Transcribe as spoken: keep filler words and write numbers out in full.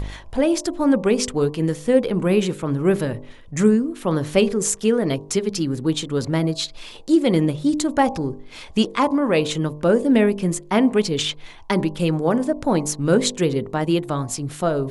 placed upon the breastwork in the third embrasure from the river, drew, from the fatal skill and activity with which it was managed, even in the heat of battle, the admiration of both Americans and British, and became one of the points most dreaded by the advancing foe.